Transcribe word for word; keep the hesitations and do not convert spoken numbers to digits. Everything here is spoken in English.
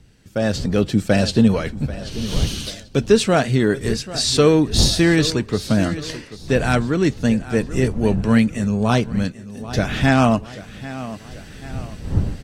Fast and go too fast anyway. Fast anyway. But this right here is so seriously profound that I really think that it will bring enlightenment to how